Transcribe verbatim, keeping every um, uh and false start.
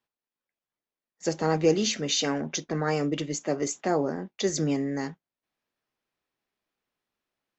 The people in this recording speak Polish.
Zastanawialiśmy się, czy to mają być wystawy stałe, czy zmienne.